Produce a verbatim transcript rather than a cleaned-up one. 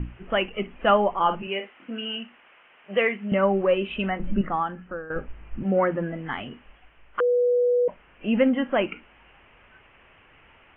It's like, it's so obvious to me. There's no way she meant to be gone for more than the night. Even just, like,